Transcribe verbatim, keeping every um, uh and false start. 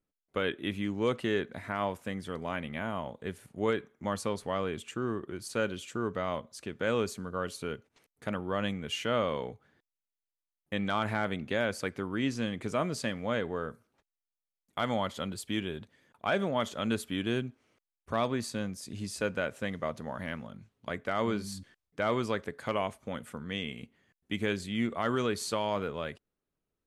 But if you look at how things are lining out, if what Marcellus Wiley is true said is true about Skip Bayless in regards to kind of running the show and not having guests, like the reason, because I'm the same way where I haven't watched Undisputed. I haven't watched Undisputed probably since he said that thing about Damar Hamlin. Like that was mm. that was like the cutoff point for me, because you I really saw that like